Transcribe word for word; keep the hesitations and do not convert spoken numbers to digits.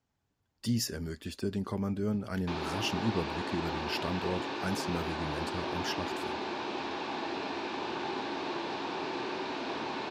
Dies ermöglichte den Kommandeuren einen raschen Überblick über den Standort einzelner Regimenter am Schlachtfeld.